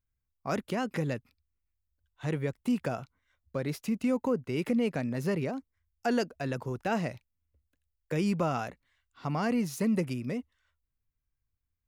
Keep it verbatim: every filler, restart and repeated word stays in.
और क्या गलत। हर व्यक्ति का परिस्थितियों को देखने का नजरिया अलग अलग होता है। कई बार हमारी जिंदगी में